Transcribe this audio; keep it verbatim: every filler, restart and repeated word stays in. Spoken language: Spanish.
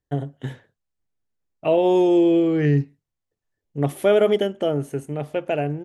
Uy, no fue bromita entonces, no fue para